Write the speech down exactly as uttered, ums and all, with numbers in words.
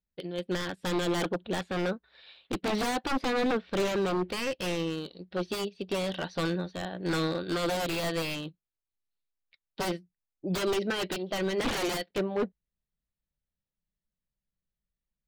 no es nada sano a largo plazo, ¿no? Y pues ya pensándolo fríamente, eh, pues sí, sí tienes razón, o sea, no, no debería de, pues yo misma de pintarme una realidad que muy